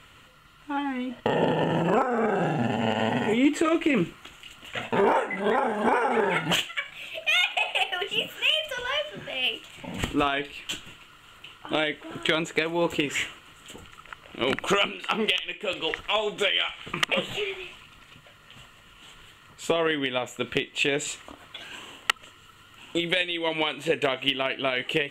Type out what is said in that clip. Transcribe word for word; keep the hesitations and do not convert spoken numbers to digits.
Hi. Are you talking? She sneezed all over me. Like, like, oh, do you want to get walkies? Oh crumbs, I'm getting a cuddle. Oh dear. Sorry we lost the pictures. If anyone wants a doggy like Loki.